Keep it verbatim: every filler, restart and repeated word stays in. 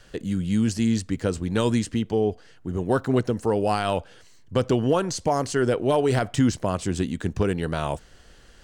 that you use these because we know these people. We've been working with them for a while. But the one sponsor that, well, we have two sponsors that you can put in your mouth.